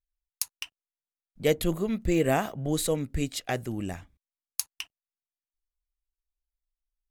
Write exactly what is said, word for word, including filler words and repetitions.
Jatug mpira buso mpich adhula.